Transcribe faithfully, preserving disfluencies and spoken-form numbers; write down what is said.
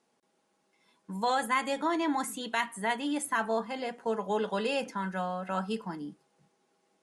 وازدگان مصیبت زدهی سواحل پر غلغله تان را راهی کنید.